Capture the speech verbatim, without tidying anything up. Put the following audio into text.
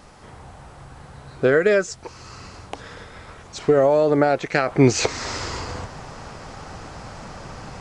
There it is. It's where all the magic happens.